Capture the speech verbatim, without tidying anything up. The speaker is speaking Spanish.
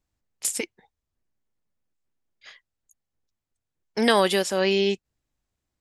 Sí. No, yo soy